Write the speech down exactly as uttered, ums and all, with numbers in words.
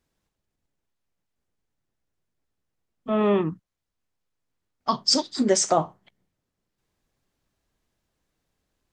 うん。あ、そうなんですか。